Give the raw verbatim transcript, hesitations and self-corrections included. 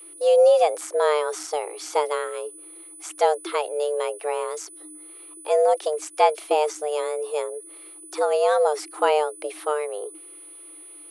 You needn't smile, sir, said I, still tightening my grasp, and looking steadfastly on him, till he almost quailed before me.